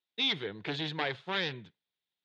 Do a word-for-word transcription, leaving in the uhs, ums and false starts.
leave him because he's my friend.